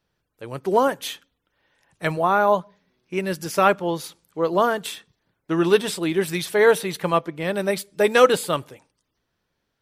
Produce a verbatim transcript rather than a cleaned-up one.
They went to lunch. And while he and his disciples were at lunch, the religious leaders, these Pharisees, come up again, and they, they notice something.